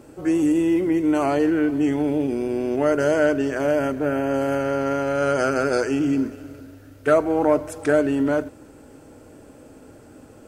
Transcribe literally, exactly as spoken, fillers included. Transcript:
به من علم ولا لآبائهم كبرت كلمة